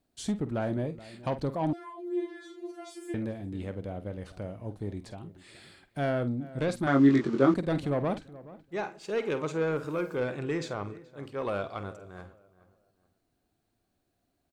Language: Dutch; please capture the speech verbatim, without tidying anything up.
super blij mee. Helpt ook anderen vinden en die hebben daar wellicht uh, ook weer iets aan. Um, rest mij om jullie te bedanken. Dankjewel Bart. Ja, zeker. Het was weer leuk uh, en leerzaam. Dankjewel uh, Arnoud en uh,